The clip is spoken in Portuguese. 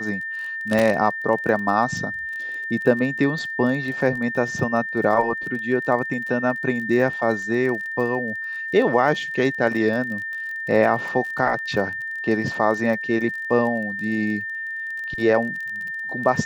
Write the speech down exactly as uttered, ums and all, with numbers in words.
né, a própria massa. E também tem uns pães de fermentação natural. Outro dia eu estava tentando aprender a fazer o pão, eu acho que é italiano, é a focaccia, que eles fazem aquele pão de que é um com bastante